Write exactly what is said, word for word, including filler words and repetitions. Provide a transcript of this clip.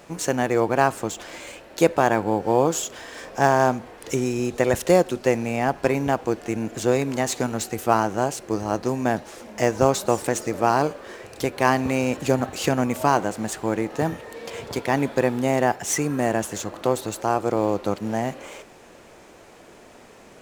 σεναριογράφος και παραγωγός. Η τελευταία του ταινία πριν από την ζωή μιας χιονοστιφάδας που θα δούμε εδώ στο φεστιβάλ και κάνει χιονονιφάδας, με συγχωρείτε, και κάνει πρεμιέρα σήμερα στις οκτώ στο Σταύρο Τορνέ.